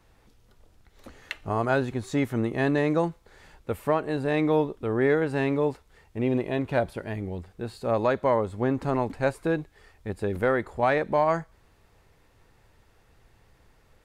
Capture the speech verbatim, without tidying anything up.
Um, as you can see from the end angle, the front is angled, the rear is angled, and even the end caps are angled. This uh, light bar was wind tunnel tested. It's a very quiet bar.